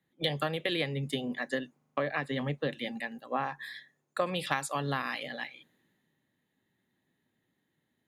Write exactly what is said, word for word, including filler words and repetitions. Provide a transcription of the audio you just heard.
อย่างตอนนี้ไปเรียนจริง ๆ อาจจะ เขาอาจจะยังไม่เปิดเรียนกัน แต่ว่าก็มีคลาสออนไลน์อะไร